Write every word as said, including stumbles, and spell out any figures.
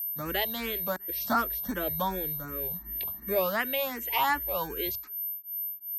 Bro, that man, bro, sucks to the bone, bro. Bro, that man's afro is